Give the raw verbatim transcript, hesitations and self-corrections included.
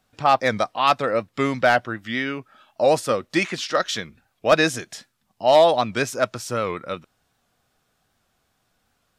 Pop and the author of Boom Bap Review. Also, deconstruction. What is it? All on this episode of